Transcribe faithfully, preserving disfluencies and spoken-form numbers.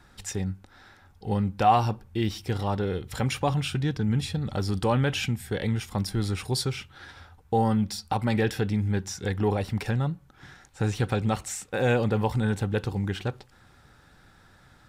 sechzehn. Und da habe ich gerade Fremdsprachen studiert in München, also Dolmetschen für Englisch, Französisch, Russisch und habe mein Geld verdient mit äh, glorreichem Kellnern. Das heißt, ich habe halt nachts äh, und am Wochenende Tablette rumgeschleppt.